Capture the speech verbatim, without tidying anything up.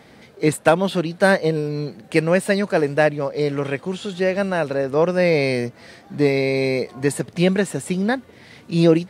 Estamos ahorita en, que no es año calendario, eh, los recursos llegan alrededor de, de, de septiembre, se asignan, y ahorita